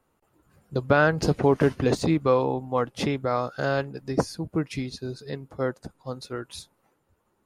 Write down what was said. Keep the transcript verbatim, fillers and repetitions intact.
The band supported Placebo, Morcheeba and The Super Jesus in Perth concerts.